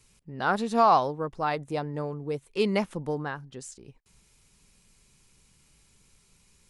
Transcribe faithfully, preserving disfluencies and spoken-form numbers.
"Not at all," replied the unknown with ineffable majesty.